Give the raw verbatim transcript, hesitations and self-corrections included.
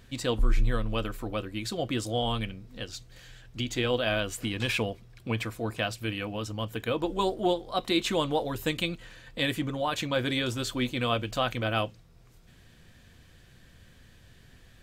detailed version here on weather for Weather Geeks. It won't be as long and as detailed as the initial winter forecast video was a month ago, but we'll we'll update you on what we're thinking. And if you've been watching my videos this week, you know I've been talking about how